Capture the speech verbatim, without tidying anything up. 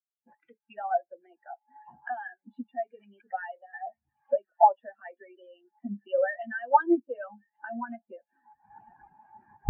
sixty dollars of makeup. Um, she tried getting me to buy the like ultra hydrating concealer, and I wanted to. I wanted to.